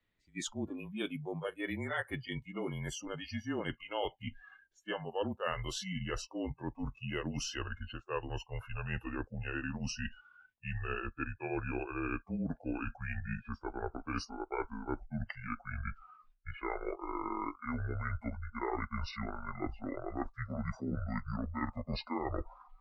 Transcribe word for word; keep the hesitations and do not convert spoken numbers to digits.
Si discute l'invio di bombardieri in Iraq e Gentiloni nessuna decisione, Pinotti stiamo valutando, Siria, scontro Turchia-Russia perché c'è stato uno sconfinamento di alcuni aerei russi in eh, territorio eh, turco e quindi c'è stata una protesta da parte della Turchia e quindi diciamo eh, è un momento di grave tensione nella zona. L'articolo di fondo è di Roberto Toscano,